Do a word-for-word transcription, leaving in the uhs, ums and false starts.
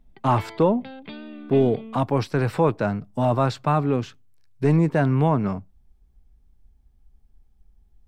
Αυτό που αποστρεφόταν ο Αββάς Παύλος δεν ήταν μόνο